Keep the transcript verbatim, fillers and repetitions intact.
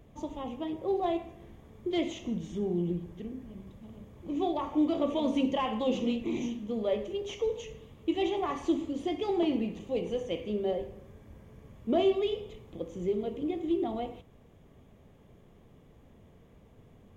Só faz bem o leite. dez escudos o litro. Vou lá com um garrafãozinho, trago dois litros de leite, vinte escudos. E veja lá, se, se aquele meio litro foi dezassete e meio, meio litro, pode fazer uma pinga de vinho, não é?